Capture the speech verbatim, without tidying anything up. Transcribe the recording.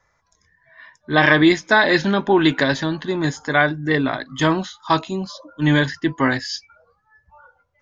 La revista es una publicación trimestral de la Johns Hopkins University Press.